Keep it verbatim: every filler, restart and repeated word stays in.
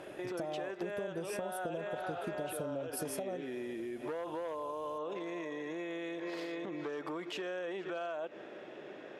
Tu as autant de chance que n'importe qui dans ce monde. C'est ça la...